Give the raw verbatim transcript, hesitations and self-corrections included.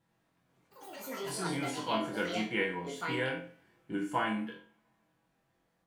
This is used to configure G P I Os. Here, you will find